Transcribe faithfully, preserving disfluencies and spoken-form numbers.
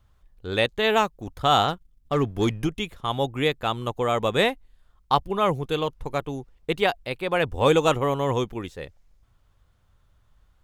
লেতেৰা কোঠা আৰু বৈদ্যুতিক সামগ্ৰীয়ে কাম নকৰাৰ বাবে আপোনাৰ হোটেলত থকাটো এতিয়া একেবাৰে ভয়লগা ধৰণৰ হৈ পৰিছে।